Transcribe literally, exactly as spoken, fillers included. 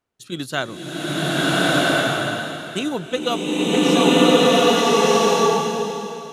Read the title. He would pick up his show.